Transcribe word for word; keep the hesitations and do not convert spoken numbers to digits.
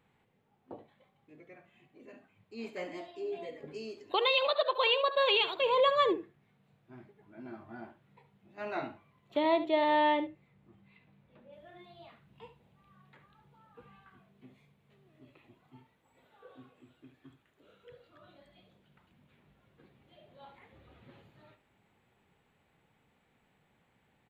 Kung na yung mata pa ko, yung mata, yung okay halangan. Ha, ano, ha. Halang. Jajan.